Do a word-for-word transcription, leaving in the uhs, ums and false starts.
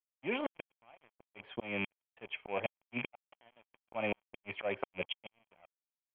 Usually the big swing and pitch for him. He got ten of twenty-one strikes on the changeup.